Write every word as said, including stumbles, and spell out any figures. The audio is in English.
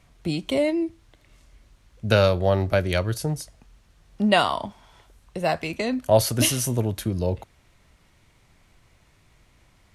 Beacon? The one by the Albertsons? No. Is that Beacon? Also, this is a little too local.